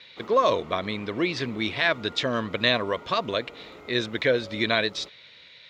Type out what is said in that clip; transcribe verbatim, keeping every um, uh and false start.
the globe. I mean, the reason we have the term Banana Republic is because the United States